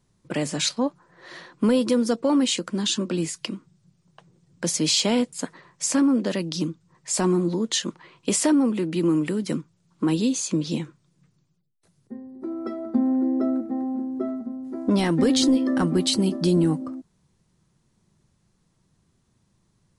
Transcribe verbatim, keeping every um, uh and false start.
произошло, мы идем за помощью к нашим близким. Посвящается самым дорогим, самым лучшим и самым любимым людям, моей семье. Необычный обычный денек.